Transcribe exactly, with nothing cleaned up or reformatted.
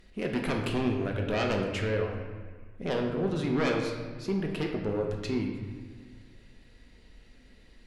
He had become keen like a dog on the trail, and, old as he was, seemed incapable of fatigue.